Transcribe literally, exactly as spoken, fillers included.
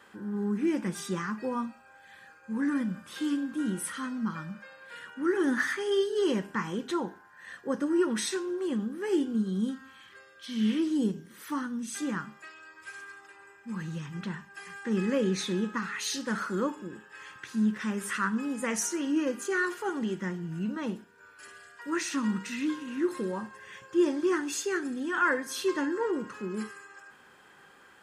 五月的霞光，无论天地苍茫，无论黑夜白昼，我都用生命为你指引方向。我沿着被泪水打湿的河谷，劈开藏匿在岁月夹缝里的愚昧，我手执渔火，点亮向你而去的路途。